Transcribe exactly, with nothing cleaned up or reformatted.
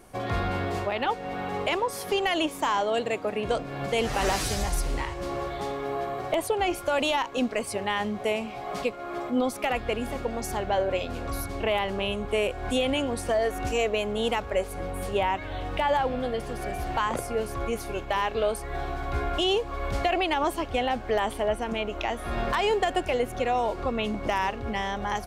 Bueno, hemos finalizado el recorrido del Palacio Nacional. Es una historia impresionante que nos caracteriza como salvadoreños. Realmente tienen ustedes que venir a presenciar cada uno de estos espacios, disfrutarlos. Y terminamos aquí en la Plaza de las Américas. Hay un dato que les quiero comentar nada más.